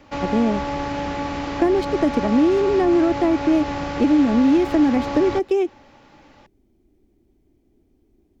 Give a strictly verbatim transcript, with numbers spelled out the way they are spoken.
で、他の人たちがみんなうろたえているのに、イエス様が一人だけ